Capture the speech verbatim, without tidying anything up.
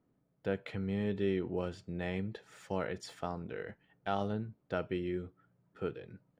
The community was named for its founder, Allen W. Purdin.